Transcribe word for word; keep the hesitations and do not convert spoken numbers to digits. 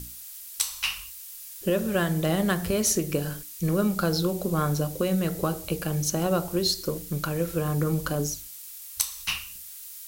Reverand Diana Kesiga niwe mukazi w'okubanza kwemekwa ekkanisa y'Abakristo nka Reverand omukazi.